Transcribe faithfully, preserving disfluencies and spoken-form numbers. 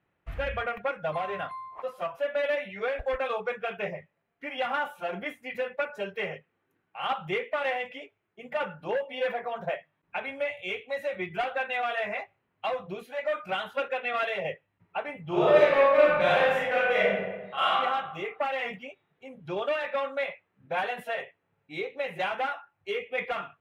Subscribe button पर दबा देना। तो सबसे पहले यूएन पोर्टल ओपन करते हैं, फिर यहाँ सर्विस डिटेल पर चलते हैं। आप देख पा रहे हैं कि इनका दो पीएफ अकाउंट है। अब इनमें एक में से विड्रॉ करने वाले हैं और दूसरे को ट्रांसफर करने वाले हैं। अब इन दोनों अकाउंट पर बैलेंस करते हैं। आप यहाँ देख पा रहे हैं कि इन दोनों अकाउंट में बैलेंस है, एक में ज्यादा एक में कम।